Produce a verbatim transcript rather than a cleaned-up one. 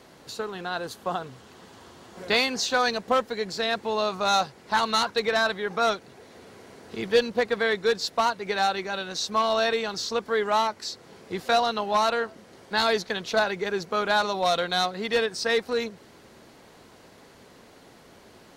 Certainly not as fun. Dane's showing a perfect example of uh, how not to get out of your boat. He didn't pick a very good spot to get out. He got in a small eddy on slippery rocks. He fell in the water. Now he's going to try to get his boat out of the water. Now, he did it safely.